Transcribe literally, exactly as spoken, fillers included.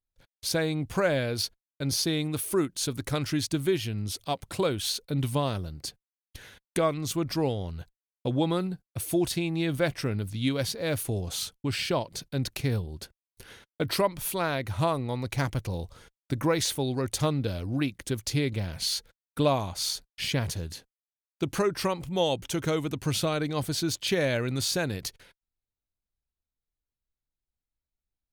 saying prayers and seeing the fruits of the country's divisions up close and violent. Guns were drawn. A woman, a fourteen-year veteran of the U S Air Force, was shot and killed. A Trump flag hung on the Capitol. The graceful rotunda reeked of tear gas. Glass shattered. The pro-Trump mob took over the presiding officer's chair in the Senate